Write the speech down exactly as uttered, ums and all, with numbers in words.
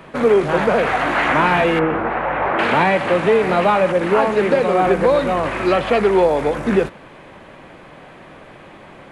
Brutto, beh. Mai, ma è così, ma vale per gli uomini. Anzi, è bello, vale se voi lasciate l'uomo.